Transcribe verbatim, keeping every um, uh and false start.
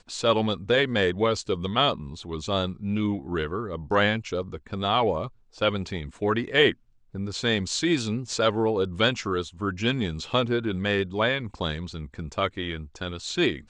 settlement they made west of the mountains was on New River, a branch of the Kanawha, seventeen forty-eight. In the same season, several adventurous Virginians hunted and made land claims in Kentucky and Tennessee.